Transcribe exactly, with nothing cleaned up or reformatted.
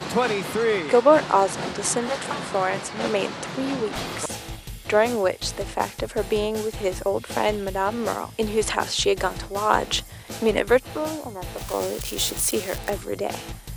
twenty-three. Gilbert Osmond descended from Florence and remained three weeks, during which the fact of her being with his old friend Madame Merle, in whose house she had gone to lodge, made it virtually inevitable that he should see her every day.